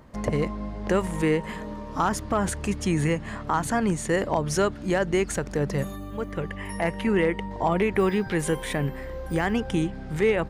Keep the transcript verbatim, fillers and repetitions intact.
थे तब वे आसपास की चीज़ें आसानी से ऑब्जर्व या देख सकते थे। Number third, accurate auditory perception, यानी कि वे